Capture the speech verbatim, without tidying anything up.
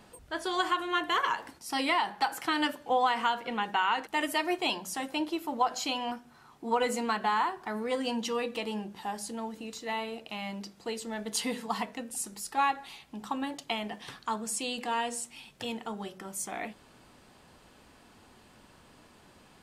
that's all I have in my bag. So yeah, that's kind of all I have in my bag. That is everything. So thank you for watching what is in my bag. I really enjoyed getting personal with you today, and please remember to like and subscribe and comment, and I will see you guys in a week or so.